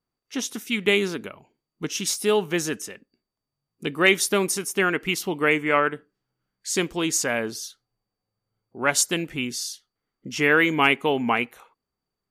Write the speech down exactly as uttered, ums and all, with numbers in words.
just a few days ago, but she still visits it. The gravestone sits there in a peaceful graveyard, simply says, "Rest in peace, Jerry Michael Mike